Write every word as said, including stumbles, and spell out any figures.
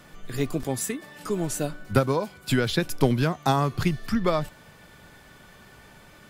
Récompensé? Comment ça? D'abord, tu achètes ton bien à un prix plus bas.